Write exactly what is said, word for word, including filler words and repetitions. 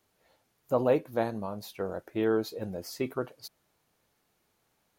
The Lake Van Monster appears in the Secret